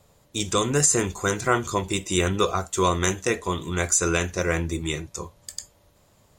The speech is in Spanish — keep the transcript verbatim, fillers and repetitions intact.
Y donde se encuentran compitiendo actualmente con un excelente rendimiento.